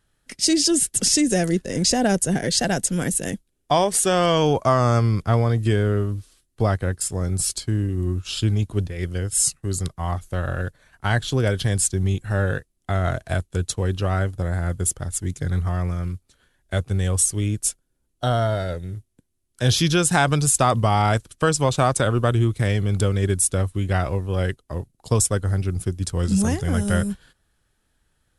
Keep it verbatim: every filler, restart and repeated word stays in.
She's just, she's everything. Shout out to her. Shout out to Marseille. Also, um, I want to give Black excellence to Shaniqua Davis, who's an author. I actually got a chance to meet her uh, at the toy drive that I had this past weekend in Harlem at the Nail Suite. Um, and she just happened to stop by. First of all, shout out to everybody who came and donated stuff. We got over like oh, close to like one hundred fifty toys or something wow. like that.